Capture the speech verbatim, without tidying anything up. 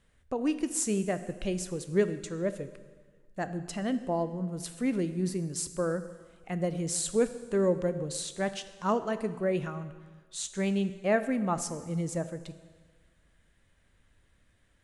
But we could see that the pace was really terrific, that Lieutenant Baldwin was freely using the spur, and that his swift thoroughbred was stretched out like a greyhound, straining every muscle in his effort to